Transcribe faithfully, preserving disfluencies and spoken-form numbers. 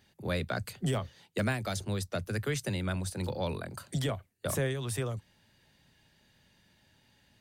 way back. Ja, ja mä en kanssa muista, että tätä Kristeniä mä en muista niinku ollenkaan. Ja, se ei ollut silloin.